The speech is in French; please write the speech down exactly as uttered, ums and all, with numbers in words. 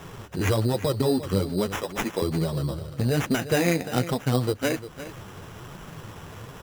J'en vois pas d'autres voies de sortie pour le gouvernement. Et là, ce matin, en conférence de presse,